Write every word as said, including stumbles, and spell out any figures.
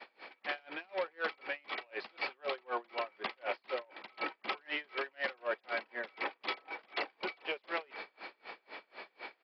And now we're here at the main place. This is really where we wanted to test. So we're going to use the remainder of our time here. This is just really